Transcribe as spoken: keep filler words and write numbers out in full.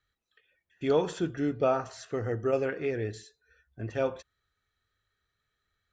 She also drew baths for her brother Ares and helped him.